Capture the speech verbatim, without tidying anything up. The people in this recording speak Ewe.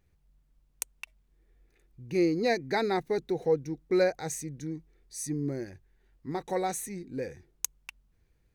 Gɛ nye Ghana ƒe toxɔdu kple asidu si me makɔlasi le.